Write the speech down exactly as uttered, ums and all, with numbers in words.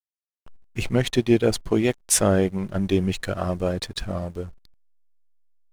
Ich möchte dir das Projekt zeigen, an dem ich gearbeitet habe.